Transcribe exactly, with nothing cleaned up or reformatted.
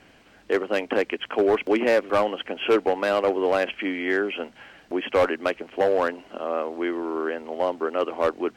everything take its course. We have grown a considerable amount over the last few years, and we started making flooring. Uh, we were in lumber and other hardwood